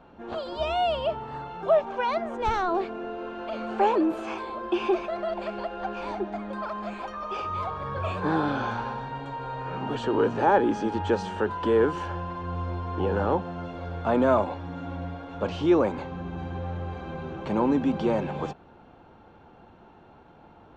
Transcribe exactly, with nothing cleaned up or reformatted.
Yay! We're friends now! Friends! Wish it were that easy to just forgive, you know? I know, but healing can only begin with